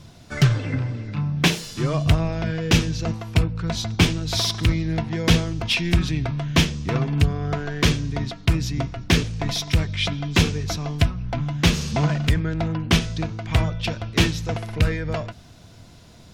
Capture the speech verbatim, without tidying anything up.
Your eyes are focused on a screen of your own choosing. Your mind is busy with distractions of its own. My imminent departure is the flavour